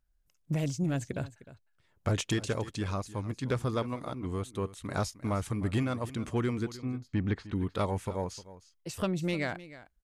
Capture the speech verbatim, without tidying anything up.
Hätte ich niemals gedacht. Bald steht ja auch die H S V-Mitgliederversammlung an. Du wirst dort zum ersten Mal von Beginn an auf dem Podium sitzen. Wie blickst du darauf voraus? Ich freue mich mega.